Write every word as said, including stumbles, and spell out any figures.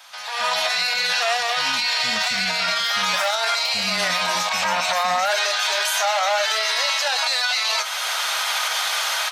मालिक सारे जग